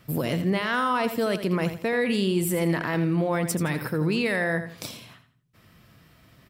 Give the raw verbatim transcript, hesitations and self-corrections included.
with. Now I feel like in my thirties and I'm more into my career,